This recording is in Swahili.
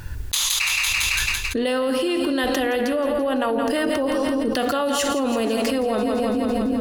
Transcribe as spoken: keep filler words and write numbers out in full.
Leo hii kunatarajiwa kuwa na upepo utakaochukua mwelekeo wa